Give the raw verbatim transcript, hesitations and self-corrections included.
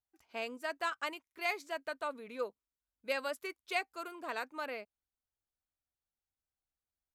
Hang जाता आनी crash जाता तो व्हिडियो. वेवस्थीत चॅक करून घालात मरे.